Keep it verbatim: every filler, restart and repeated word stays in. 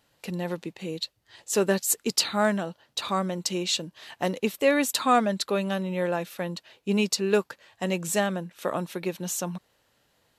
can never be paid. So that's eternal tormentation. And if there is torment going on in your life, friend, you need to look and examine for unforgiveness somewhere.